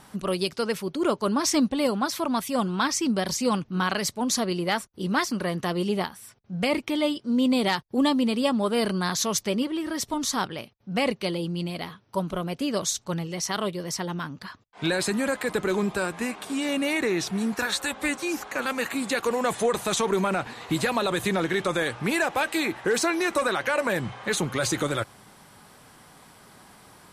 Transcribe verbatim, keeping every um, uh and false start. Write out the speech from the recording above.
Un proyecto de futuro con más empleo, más formación, más inversión, más responsabilidad y más rentabilidad. Berkeley Minera, una minería moderna, sostenible y responsable. Berkeley Minera, comprometidos con el desarrollo de Salamanca. La señora que te pregunta ¿de quién eres? Mientras te pellizca la mejilla con una fuerza sobrehumana y llama a la vecina al grito de «¡Mira, Paqui! ¡Es el nieto de la Carmen!». Es un clásico de la...